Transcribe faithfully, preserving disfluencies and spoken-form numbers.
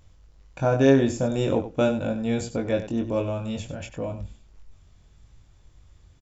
Cade recently opened A New Spaghetti Bolognese Restaurant